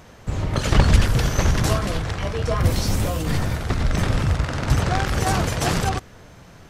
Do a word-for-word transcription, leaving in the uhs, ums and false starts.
Warning, heavy damage sustained.